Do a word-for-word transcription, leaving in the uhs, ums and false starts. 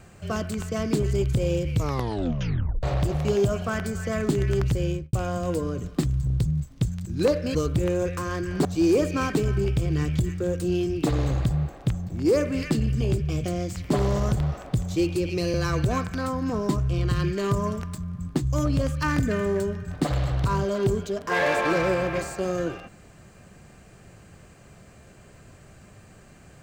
For this your music say forward. If you love for this your rhythm say forward. Let me go girl and she is my baby and I keep her indoor. Every evening at S four she give me all I want no more and I know. Oh yes I know. Hallelujah, I just love her so.